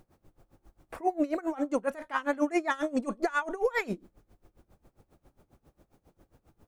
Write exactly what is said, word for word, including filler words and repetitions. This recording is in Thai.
พรุ่งนี้มันวันหยุดราชการนะรู้ได้ยังหยุดยาวด้วย